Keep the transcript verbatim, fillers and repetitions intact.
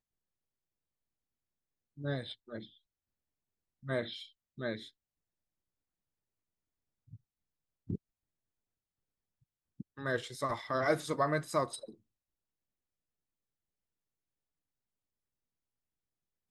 ماشي ماشي ماشي ماشي. ماشي صح، ألف وسبعمية وتسعة وتسعين.